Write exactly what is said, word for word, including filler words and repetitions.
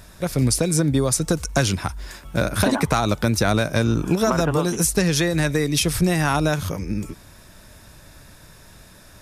رف المستلزم بواسطة أجنحة. خليك تعلق أنت على الغضب والاستهجان هذا اللي شفناه على